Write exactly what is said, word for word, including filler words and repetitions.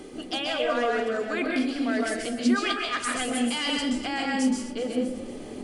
A O I with weird key marks and German accents and, and, if